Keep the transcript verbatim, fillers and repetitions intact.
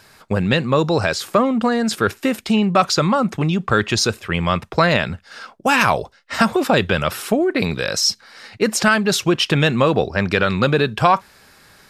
when Mint Mobile has phone plans for fifteen bucks a month when you purchase a three-month plan. Wow, how have I been affording this? It's time to switch to Mint Mobile and get unlimited talk,